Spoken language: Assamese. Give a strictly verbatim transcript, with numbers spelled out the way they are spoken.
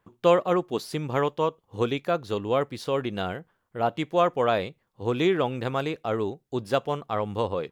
উত্তৰ আৰু পশ্চিম ভাৰতত হোলিকাক জ্বলোৱাৰ পিছৰ দিনাৰ ৰাতিপুৱাৰ পৰাই হোলীৰ ৰং-ধেমালি আৰু উদযাপন আৰম্ভ হয়।